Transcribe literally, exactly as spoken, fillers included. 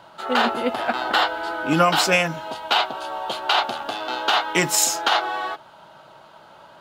Yeah. You know what I'm saying? It's